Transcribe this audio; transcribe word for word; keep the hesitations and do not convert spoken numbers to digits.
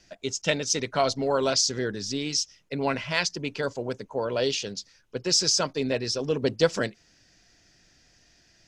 its tendency to cause more or less severe disease, and one has to be careful with the correlations. But this is something that is a little bit different.